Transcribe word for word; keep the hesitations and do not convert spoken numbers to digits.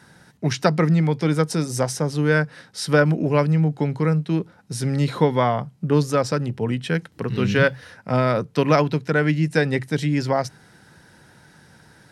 Už ta první motorizace zasazuje svému úhlavnímu konkurentu z Mnichova dost zásadní políček, protože hmm. uh, tohle auto, které vidíte, někteří z vás